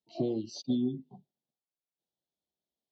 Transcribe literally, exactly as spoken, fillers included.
Ok, sí.